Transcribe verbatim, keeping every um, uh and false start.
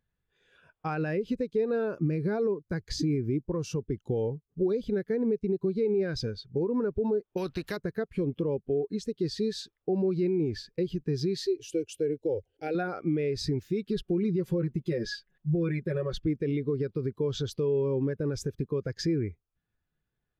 Αλλά έχετε και ένα μεγάλο ταξίδι προσωπικό που έχει να κάνει με την οικογένειά σας. Μπορούμε να πούμε ότι κατά κάποιον τρόπο είστε κι εσείς ομογενείς. Έχετε ζήσει στο εξωτερικό, αλλά με συνθήκες πολύ διαφορετικές. Μπορείτε να μας πείτε λίγο για το δικό σας το μεταναστευτικό ταξίδι?